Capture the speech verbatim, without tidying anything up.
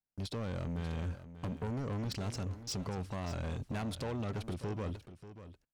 historie om, øh, om unge, unge Zlatan, som går fra øh, nærmest dårligt nok at spille fodbold,